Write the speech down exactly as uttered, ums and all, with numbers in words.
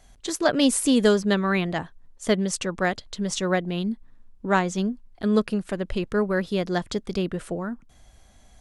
"Just let me see those memoranda," said Mister Brett to Mister Redmain, rising and looking for the paper where he had left it the day before.